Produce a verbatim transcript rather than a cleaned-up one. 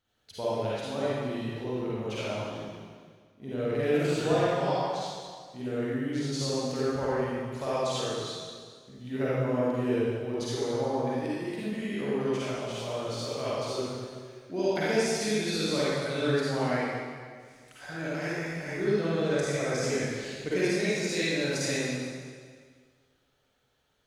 bottlenecks might be a little bit more challenging. You know, and if it's black box, you know, you're using some third-party cloud service, you have no idea what's going on. It, it can be a real challenge to find that stuff out. So, well, I guess too, this is like another reason why I don't know, I, I really don't know that I think I see it. Because it makes a statement of saying,